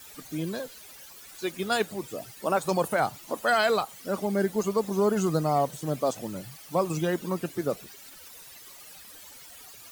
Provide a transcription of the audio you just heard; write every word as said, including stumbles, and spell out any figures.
του είναι, ξεκινάει η πουτσα. Φωνάξτε το Μορφέα. Μορφέα, έλα. Έχουμε μερικούς εδώ που ζορίζονται να συμμετάσχουν. Βάλ' τους για ύπνο και πίδα τους.